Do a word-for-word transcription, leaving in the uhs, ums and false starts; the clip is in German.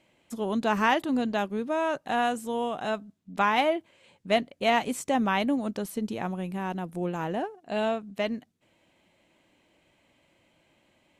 unsere Unterhaltungen darüber, äh, so, äh, weil wenn er ist der Meinung, und das sind die Amerikaner wohl alle, äh, wenn